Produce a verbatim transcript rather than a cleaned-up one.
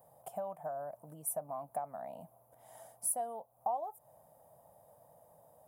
killed her, Lisa Montgomery. So all of